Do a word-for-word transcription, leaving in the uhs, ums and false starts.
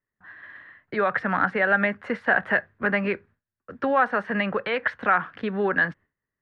juoksemaan siellä metsissä, että se jotenkin tuo se niin kuin ekstra kivuuden